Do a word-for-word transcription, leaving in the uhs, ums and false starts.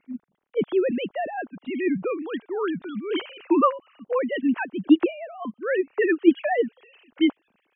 If you would make that as a T V to tell my story, well, or it doesn't have to geek at all, right? Because this